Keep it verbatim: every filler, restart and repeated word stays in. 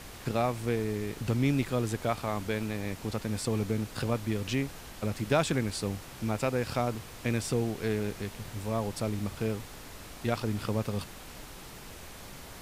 קרב דמים נקרא לזה ככה בין קבוצת אן אס או לבין חברת בי אר ג'י על עתידה של אן אס או. מהצד האחד אן אס או כחברה רוצה להימכר יחד עם חברת